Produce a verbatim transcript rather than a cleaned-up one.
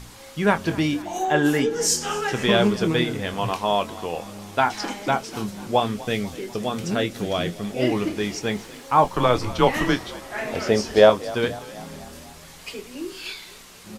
You have to be elite to be able to beat him on a hardcore. That's that's the one thing, the one takeaway from all of these things. Alcaraz and Djokovic, they seem to be able to do it.